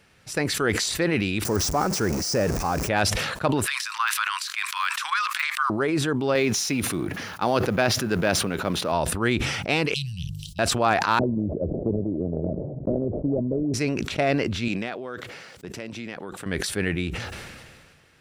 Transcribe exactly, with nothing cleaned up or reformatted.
Thanks for Xfinity for sponsoring said podcast. A couple of things in life I don't skimp on. Toilet paper, razor blades, seafood. I want the best of the best when it comes to all three. And that's why I use Xfinity Internet. And it's the amazing ten G network, the ten G network from Xfinity.